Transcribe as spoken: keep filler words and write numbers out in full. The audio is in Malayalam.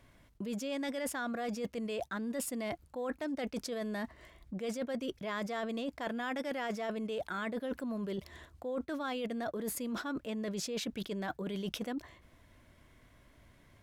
വിജയനഗര സാമ്രാജ്യത്തിന്റെ അന്തസ്സിന് കോട്ടം തട്ടിച്ചുവെന്ന് ഗജപതി രാജാവിനെ കർണാടക രാജാവിന്റെ ആടുകൾക്ക് മുമ്പിൽ കോട്ടുവായിടുന്ന ഒരു സിംഹം എന്ന് വിശേഷിപ്പിക്കുന്ന ഒരു ലിഖിതം